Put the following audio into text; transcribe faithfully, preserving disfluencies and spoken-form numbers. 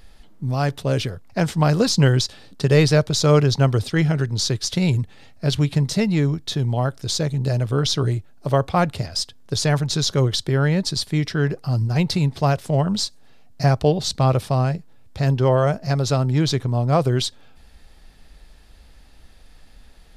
My pleasure. And for my listeners, today's episode is number three hundred sixteen as we continue to mark the second anniversary of our podcast. The San Francisco Experience is featured on nineteen platforms, Apple, Spotify, Pandora, Amazon Music, among others.